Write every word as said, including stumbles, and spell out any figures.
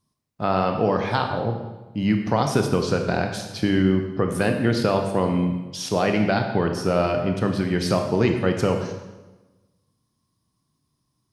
uh, or how you process those setbacks to prevent yourself from sliding backwards uh, in terms of your self-belief, right? So